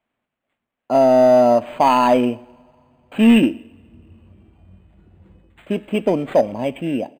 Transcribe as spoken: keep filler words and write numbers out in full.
เอ่อไฟล์ที่ที่ที่ตุลส่งมาให้พี่อ่ะ